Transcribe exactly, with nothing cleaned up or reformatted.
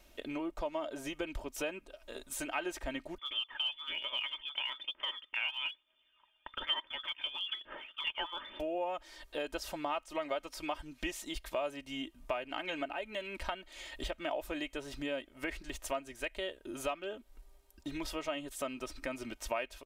null Komma sieben Prozent. Das sind alles keine guten. Vor, äh, das Format so lange weiterzumachen, bis ich quasi die beiden Angeln mein eigen nennen kann. Ich habe mir auferlegt, dass ich mir wöchentlich zwanzig Säcke sammle. Ich muss wahrscheinlich jetzt dann das Ganze mit zweit